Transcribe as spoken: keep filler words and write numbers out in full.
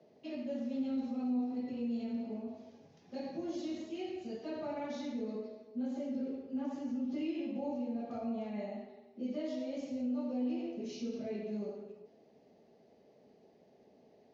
Когда звенел звонок на переменку, как позже в сердце та пора живет, нас, нас изнутри любовью наполняя, и даже если много лет еще пройдет,